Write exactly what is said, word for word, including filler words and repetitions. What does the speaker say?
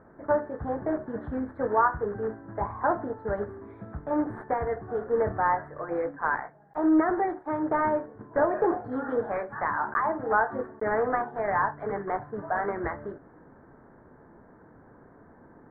Close to campus, you choose to walk and do the healthy choice instead of taking a bus or your car. And number ten, guys, go with an easy hairstyle. I love just throwing my hair up in a messy bun or messy